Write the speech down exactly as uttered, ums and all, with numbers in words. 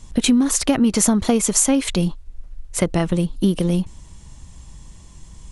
"But you must get me to some place of safety," said Beverly eagerly.